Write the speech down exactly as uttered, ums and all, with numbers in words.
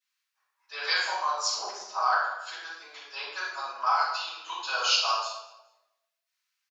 Der Reformationstag findet in Gedenken an Martin Luther statt.